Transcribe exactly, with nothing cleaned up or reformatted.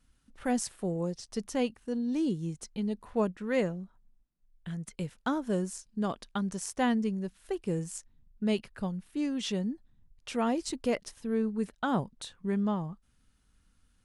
Press forward to take the lead in a quadrille, and if others, not understanding the figures, make confusion, try to get through without remark.